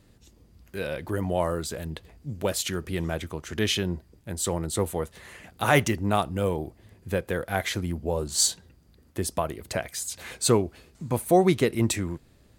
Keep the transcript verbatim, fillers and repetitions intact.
uh, grimoires and West European magical tradition and so on and so forth, I did not know that there actually was this body of texts. So before we get into